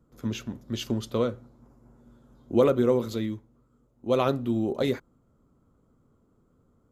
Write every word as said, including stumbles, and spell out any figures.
فمش مش في مستواه، ولا بيراوغ زيه، ولا عنده اي حاجه.